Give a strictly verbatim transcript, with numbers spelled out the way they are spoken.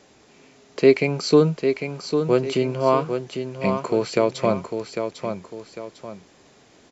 Tay Kheng Soon, Tay Kheng Soon, Wen Jinhua, Wen Jinhua, and Koh Seow Chuan, Koh Seow Chuan, Koh Seow Chuan.